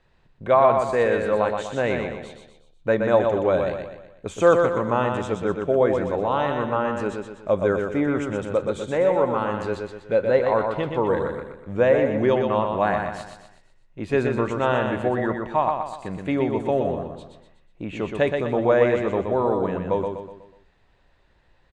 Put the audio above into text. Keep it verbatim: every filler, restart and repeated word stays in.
God says they're like snails. They melt away. The serpent reminds us of their poison. The lion reminds us of their fierceness. But the snail reminds us that they are temporary. They will not last. He says in verse nine, before your pots can feel the thorns, he shall take them away as with a whirlwind. Both